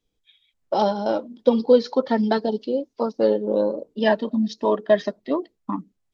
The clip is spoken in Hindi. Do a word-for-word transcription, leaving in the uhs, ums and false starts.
अ, तुमको इसको ठंडा करके और फिर अ, या तो तुम स्टोर कर सकते हो। हाँ।